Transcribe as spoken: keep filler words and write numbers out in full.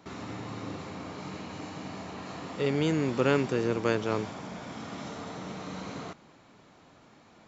emin бренд азербайджан